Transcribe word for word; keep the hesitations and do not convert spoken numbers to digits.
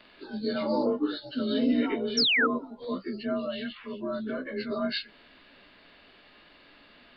kugira ngo tumenye ibiri kuba kuko ibyabaye mu Rwanda ejo hashize